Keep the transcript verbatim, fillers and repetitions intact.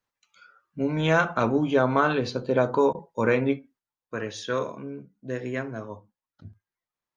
Mumia Abu Jamal esaterako, oraindik presondegian dago.